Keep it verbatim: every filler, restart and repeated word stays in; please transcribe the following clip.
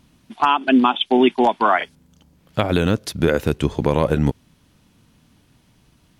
department must fully cooperate. أعلنت بعثة خبراء الم...